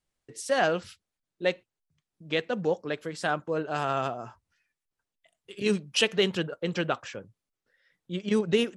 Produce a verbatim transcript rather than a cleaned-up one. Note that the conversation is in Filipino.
itself, like get a book, like for example, uh, you check the intro- introduction. You, you they